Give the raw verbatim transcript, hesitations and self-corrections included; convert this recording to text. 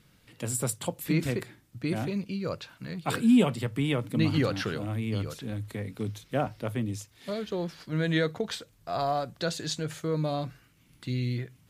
Das ist das Top-Fintech. B F N I J. Ne? Ach, I J, ich habe B J gemacht. Nee, I J, Entschuldigung. Ach, I J. I J. Okay, gut. Ja, da finde ich es. Also, wenn du ja guckst, äh, das ist eine Firma, die